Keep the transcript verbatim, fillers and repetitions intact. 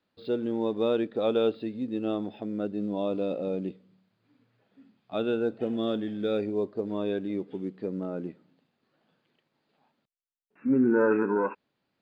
وسلم وبارك على سيدنا محمد وعلى آله عدد كمال الله وكما يليق بكماله. بسم الله الرحمن